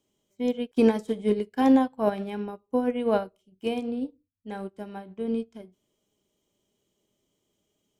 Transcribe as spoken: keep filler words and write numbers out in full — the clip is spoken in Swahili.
Siri kinachojulikana kwa wanyamapori wa kigeni na utamaduni tajiri.